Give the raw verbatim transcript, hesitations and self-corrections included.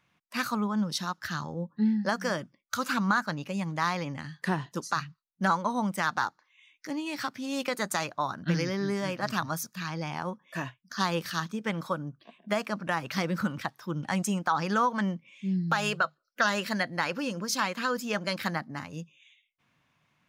ถ้าเขารู้ว่าหนูชอบเขาแล้วเกิดเขาทำมากกว่านี้ก็ยังได้เลยนะถูกปะน้องก็คงจะแบบก็นี่ไงครับพี่ก็จะใจอ่อนไปเรื่อยๆแล้วถามว่าสุดท้ายแล้วใครคะที่เป็นคนได้กำไรใครเป็นคนขาดทุนจริงๆต่อให้โลกมันไปแบบไกลขนาดไหนผู้หญิงผู้ชายเท่าเทียมกันขนาดไหน